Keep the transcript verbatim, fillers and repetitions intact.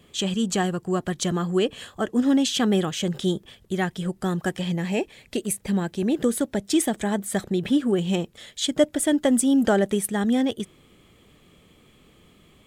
शहरी जाय वकुआ पर जमा हुए और उन्होंने शम्में रोशन की। इराकी हुक्काम का कहना है कि इस धमाके में दो सौ पच्चीस अफराद जख्मी भी हुए हैं। शिद्दत पसंद तंजीम दौलत इस्लामिया ने